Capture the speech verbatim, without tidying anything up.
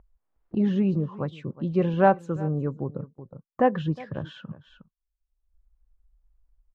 И жизнь ухвачу, и держаться за нее буду. Так жить хорошо.